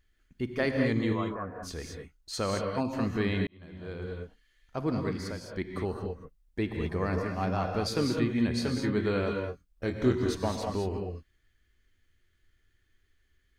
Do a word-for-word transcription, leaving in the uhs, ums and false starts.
it gave me a new identity. So I'd gone from being, you know, the, I wouldn't really say the big corporate bigwig or anything like that, but somebody, you know, somebody with a, a good, responsible